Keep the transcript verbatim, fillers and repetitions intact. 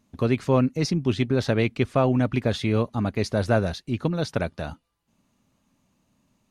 En codi font és impossible saber què fa una aplicació amb aquestes dades i com les tracta.